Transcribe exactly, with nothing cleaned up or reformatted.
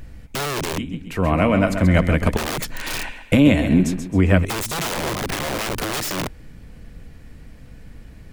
in Toronto, and that's coming up in a couple of weeks. And we have